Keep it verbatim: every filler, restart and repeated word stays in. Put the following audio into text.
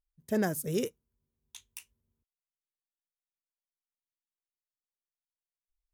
tana tsaye.